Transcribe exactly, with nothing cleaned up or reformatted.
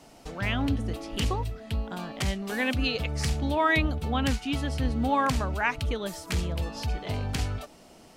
around the table, uh, and we're going to be exploring one of Jesus's more miraculous meals today.